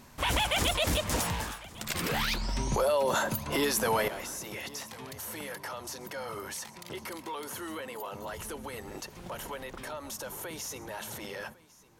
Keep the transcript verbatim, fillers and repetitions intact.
Well, here's the way I see it. Fear comes and goes. It can blow through anyone like the wind, but when it comes to facing that fear,